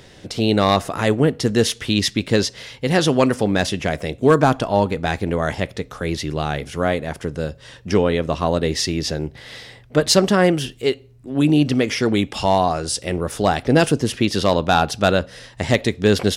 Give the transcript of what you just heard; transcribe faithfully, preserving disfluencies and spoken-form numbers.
off, I went to this piece because it has a wonderful message, I think. We're about to all get back into our hectic, crazy lives, right, after the joy of the holiday season. But sometimes it we need to make sure we pause and reflect. And that's what this piece is all about. It's about a, a hectic business